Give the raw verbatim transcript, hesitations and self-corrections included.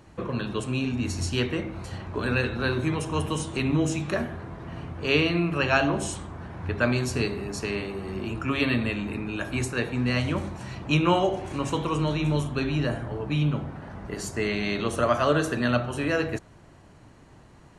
Con el dos mil diecisiete redujimos costos en música, en regalos, que también se, se incluyen en, el, en la fiesta de fin de año, y no, nosotros no dimos bebida o vino. Este, los trabajadores tenían la posibilidad de que